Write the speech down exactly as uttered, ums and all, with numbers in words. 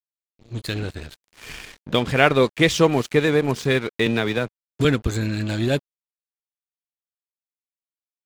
Muchas gracias. Don Gerardo, ¿qué somos? ¿Qué debemos ser en Navidad? Bueno, pues en, en Navidad